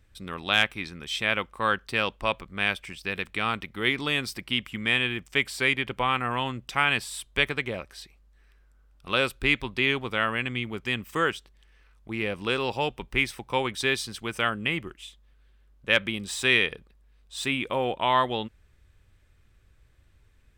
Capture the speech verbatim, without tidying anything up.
and their lackeys in the Shadow Cartel puppet masters that have gone to great lengths to keep humanity fixated upon our own tiny speck of the galaxy. Unless people deal with our enemy within first, we have little hope of peaceful coexistence with our neighbors. That being said, C O R will